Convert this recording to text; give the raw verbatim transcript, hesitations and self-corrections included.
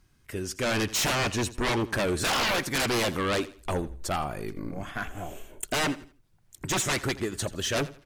Because going to Chargers Broncos. Oh, it's going to be a great old time. Wow. Um, just very quickly at the top of the show,